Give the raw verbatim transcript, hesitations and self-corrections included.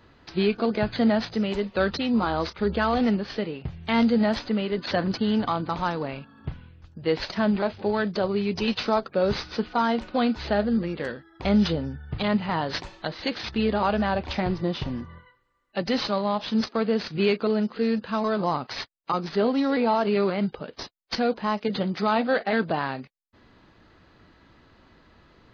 Vehicle gets an estimated thirteen miles per gallon in the city, and an estimated seventeen on the highway. This Tundra four W D truck boasts a five point seven liter engine, and has a six-speed automatic transmission. Additional options for this vehicle include power locks, auxiliary audio input, tow package and driver airbag.